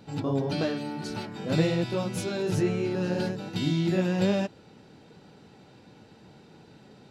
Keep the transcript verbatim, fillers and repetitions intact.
Moment, damit unsere Seele wieder